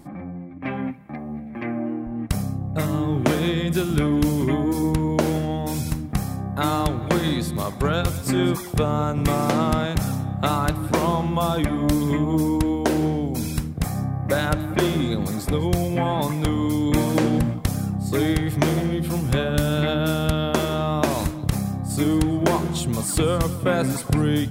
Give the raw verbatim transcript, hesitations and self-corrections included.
I wait alone, I waste my breath to find mine, hide from my own bad feelings no one knew. Save me from hell, to watch my surfaces break.